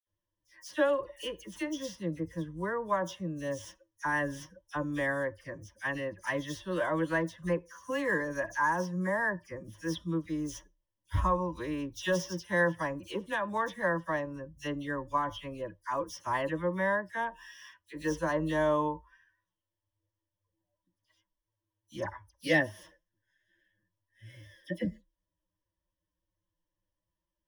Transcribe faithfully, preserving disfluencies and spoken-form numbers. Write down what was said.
So it's interesting because we're watching this as Americans, and it, I just really, I would like to make clear that as Americans, this movie's probably just as terrifying, if not more terrifying, than, than you're watching it outside of America, because I know, yeah, yes.